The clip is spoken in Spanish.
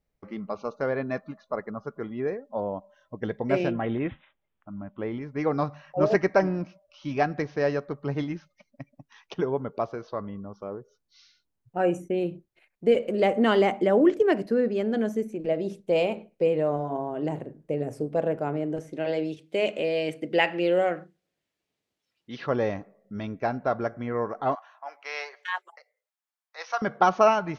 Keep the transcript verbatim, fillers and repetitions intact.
que pasaste a ver en Netflix para que no se te olvide o, o que le pongas en Sí. my list, en my playlist. Digo, no, no sé qué tan gigante sea ya tu playlist, que luego me pasa eso a mí, ¿no sabes? Ay, sí. De, la, no, la, la última que estuve viendo, no sé si la viste, pero la- te la súper recomiendo si no la viste, es The Black Mirror. Híjole, me encanta Black Mirror, au- aunque esa me pasa